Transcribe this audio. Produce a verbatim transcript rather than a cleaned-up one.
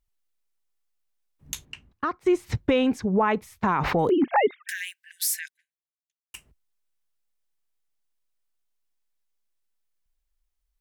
Artist paints white star for sky blue circle.